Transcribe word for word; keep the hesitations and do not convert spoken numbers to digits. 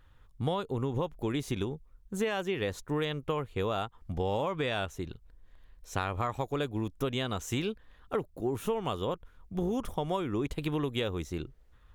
মই অনুভৱ কৰিছিলো যে আজি ৰেষ্টুৰেণ্টৰ সেৱা বৰ বেয়া আছিল। ছাৰ্ভাৰসকলে গুৰুত্ব দিয়া নাছিল আৰু কৰ্ছৰ মাজত বহুত সময় ৰৈ থাকিবলগীয়া হৈছিল।